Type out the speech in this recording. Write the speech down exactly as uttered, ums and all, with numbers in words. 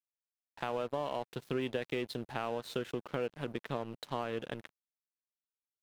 However, after three decades in power, social credit had become tired and